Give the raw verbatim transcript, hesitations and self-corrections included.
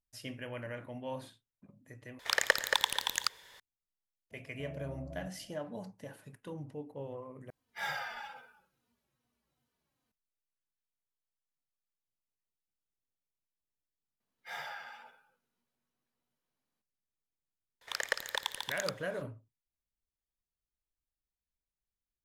Siempre bueno hablar con vos. Te, te- te quería preguntar si a vos te afectó un poco la... Claro, claro.